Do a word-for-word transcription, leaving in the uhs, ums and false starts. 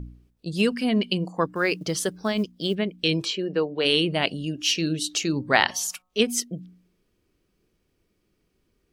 You can incorporate discipline even into the way that you choose to rest. It's